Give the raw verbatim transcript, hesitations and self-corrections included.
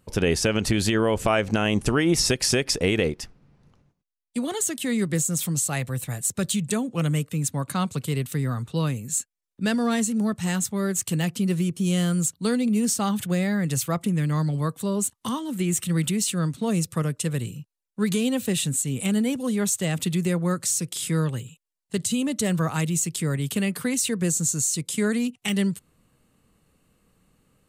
Today, seven two zero, five nine three, six six eight eight. You want to secure your business from cyber threats, but you don't want to make things more complicated for your employees. Memorizing more passwords, connecting to V P Ns, learning new software, and disrupting their normal workflows, all of these can reduce your employees' productivity. Regain efficiency and enable your staff to do their work securely. The team at Denver I D Security can increase your business's security and improve